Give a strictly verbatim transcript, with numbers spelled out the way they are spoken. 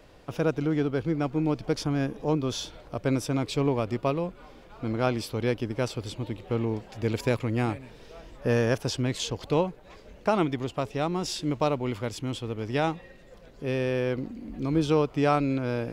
Αναφέρατε λίγο για το παιχνίδι, να πούμε ότι παίξαμε όντως απέναντι σε ένα αξιόλογο αντίπαλο με μεγάλη ιστορία και ειδικά στο θεσμό του κυπέλου την τελευταία χρονιά. Ε, έφτασε μέχρι στις οκτώ. Κάναμε την προσπάθειά μας. Είμαι πάρα πολύ ευχαριστημένος από τα παιδιά. Ε, νομίζω ότι αν ε,